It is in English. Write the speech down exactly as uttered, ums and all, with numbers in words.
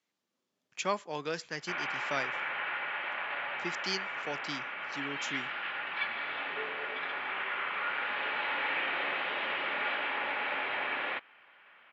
twelve August nineteen eighty-five, fifteen forty oh three.